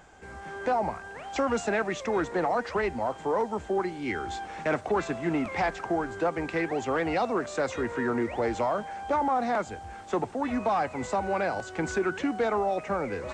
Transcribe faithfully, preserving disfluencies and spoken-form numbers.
Belmont. Service in every store has been our trademark for over forty years. And of course, if you need patch cords, dubbing cables, or any other accessory for your new Quasar, Belmont has it. So before you buy from someone else, consider two better alternatives.